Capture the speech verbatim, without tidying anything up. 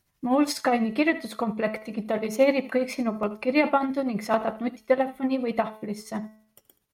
Moleskine kirjutuskomplekt digitaliseerib kõik sinu poolt kirja pandu ning saadab nutitelefoni või tahvlisse.